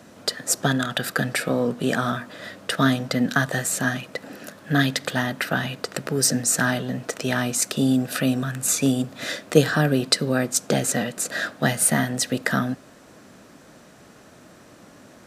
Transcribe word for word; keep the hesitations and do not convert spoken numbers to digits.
spun out of control, we are twined in other sight. Night-clad right, the bosom silent, the eyes keen, frame unseen, they hurry towards deserts where sands recount